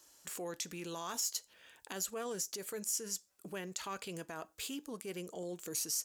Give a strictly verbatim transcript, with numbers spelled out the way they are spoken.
for to be lost, as well as differences when talking about people getting old versus